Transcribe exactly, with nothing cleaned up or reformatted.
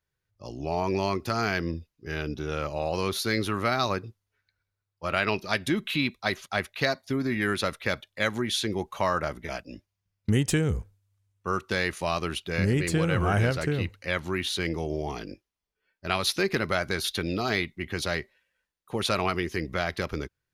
a long, long time, and uh, all those things are valid. But I don't. I do keep. I've I've kept through the years. I've kept every single card I've gotten. Me too. Birthday, Father's Day, Me I mean, too. whatever it I is. I too. keep every single one. And I was thinking about this tonight because I, of course, I don't have anything backed up in the